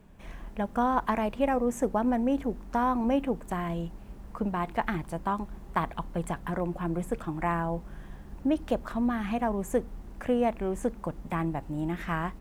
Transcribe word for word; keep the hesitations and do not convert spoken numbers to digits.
แล้วก็อะไรที่เรารู้สึกว่ามันไม่ถูกต้องไม่ถูกใจคุณบาสก็อาจจะต้องตัดออกไปจากอารมณ์ความรู้สึกของเราไม่เก็บเข้ามาให้เรารู้สึกเครียดรู้สึกกดดันแบบนี้นะคะ